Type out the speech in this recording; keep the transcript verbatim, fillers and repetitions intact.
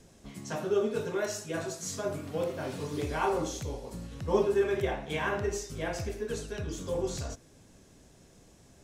Σε αυτό το βίντεο θέλω να εστιάσω στη σημαντικότητα των μεγάλων στόχων. Λόγω του ότι, παιδιά, εάν, εάν σκεφτείτε τους στόχους σας